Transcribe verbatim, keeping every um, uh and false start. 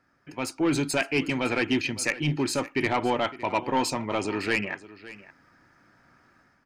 воспользуются этим возродившимся импульсом в переговорах по вопросам разоружения.